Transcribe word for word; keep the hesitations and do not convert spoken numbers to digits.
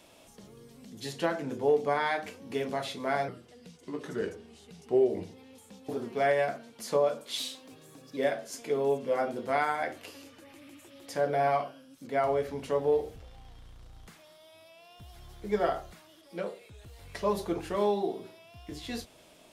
Just dragging the ball back, getting past your man. Look at it. Boom. Over the player, touch. Yeah, skill behind the back. Turn out, get away from trouble. Look at that. No, close control. It's just